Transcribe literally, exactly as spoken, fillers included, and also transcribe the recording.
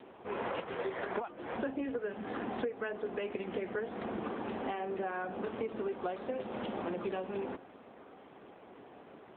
Come on. So these are the sweetbreads with bacon and capers. And uh, let's see if Philippe likes it. And if he doesn't,